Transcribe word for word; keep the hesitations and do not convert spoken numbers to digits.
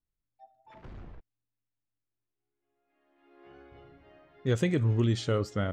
Yeah, I think it really shows that